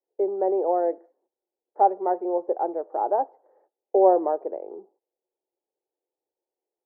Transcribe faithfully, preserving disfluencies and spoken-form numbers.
in many orgs, product marketing will sit under product or marketing.